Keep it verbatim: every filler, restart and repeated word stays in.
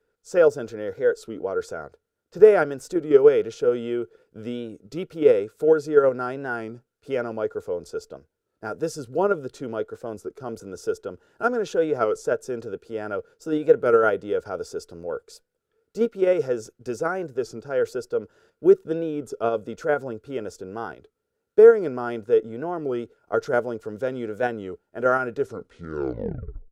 sales engineer here at Sweetwater Sound. Today I'm in Studio A to show you the D P A four zero nine nine piano microphone system. Now this is one of the two microphones that comes in the system. I'm going to show you how it sets into the piano so that you get a better idea of how the system works. D P A has designed this entire system with the needs of the traveling pianist in mind, bearing in mind that you normally are traveling from venue to venue and are on a different piano.